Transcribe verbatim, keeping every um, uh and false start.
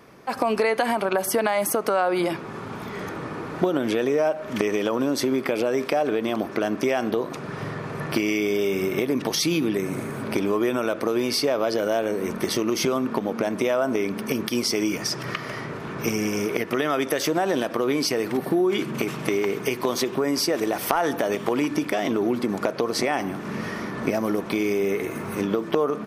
Concretas en relación a eso todavía. Bueno, en realidad desde la Unión Cívica Radical veníamos planteando que era imposible que el gobierno de la provincia vaya a dar este, solución, como planteaban, de, en quince días. Eh, el problema habitacional en la provincia de Jujuy este, es consecuencia de la falta de política en los últimos catorce años. Digamos, lo que el doctor